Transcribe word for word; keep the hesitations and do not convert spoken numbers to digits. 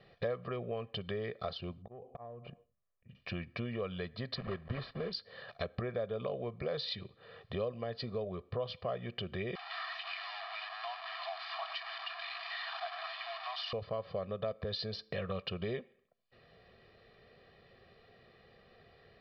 Everyone today, as we go out to do your legitimate business, I pray that the Lord will bless you. The Almighty God will prosper you today. Suffer for another person's error today.